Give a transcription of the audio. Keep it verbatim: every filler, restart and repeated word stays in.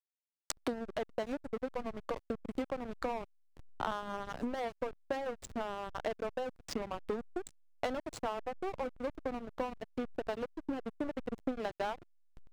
tu aiuto económico, tu sitio económico με κορυφαίους Ευρωπαίους αξιωματούχους, ενώ το Σάββατο ο Υπουργός Οικονομικών της Πεταλούξης συναντηθεί με την Κριστίν Λαγκάρντ